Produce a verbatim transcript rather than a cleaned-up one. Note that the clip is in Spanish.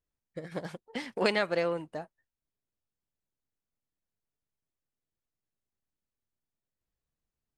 Buena pregunta.